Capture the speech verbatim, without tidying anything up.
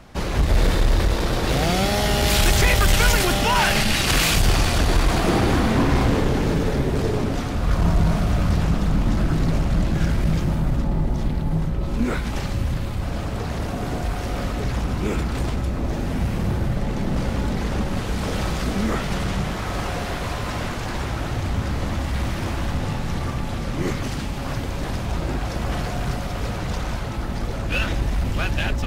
The chamber's filling with blood! Glad that's